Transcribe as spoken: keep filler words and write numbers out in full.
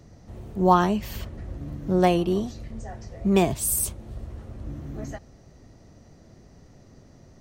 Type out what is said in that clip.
wife, lady, miss.